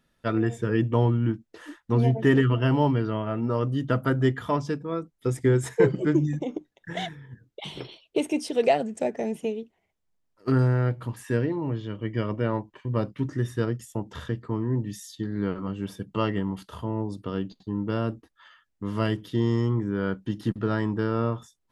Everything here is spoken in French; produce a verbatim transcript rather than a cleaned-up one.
Regarde les séries dans le, dans une Ouais. télé vraiment, mais genre un ordi, t'as pas d'écran chez toi? Parce que c'est un peu bizarre. Qu'est-ce que tu regardes, toi, comme série? Euh, comme série, moi j'ai regardé un peu bah, toutes les séries qui sont très connues, du style, euh, bah, je sais pas, Game of Thrones, Breaking Bad, Vikings, euh, Peaky Blinders.